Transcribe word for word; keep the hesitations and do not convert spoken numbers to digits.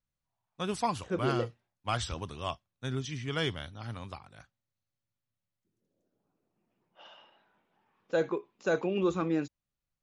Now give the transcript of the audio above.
那就放手呗，完舍不得，那就继续累呗，那还能咋的？在工在工作上面